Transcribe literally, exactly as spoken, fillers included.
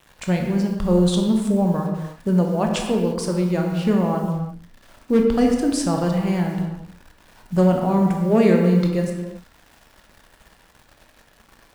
Drink was imposed on the former than the watchful looks of a young Huron, who had placed himself at hand, though an armed warrior leaned against